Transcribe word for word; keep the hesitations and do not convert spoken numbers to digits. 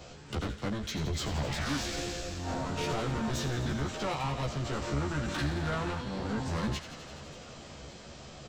bei den Tieren zu Hause. Steigen ein bisschen in die Lüfte, aber sind ja froh, wenn die Kühe wärmer.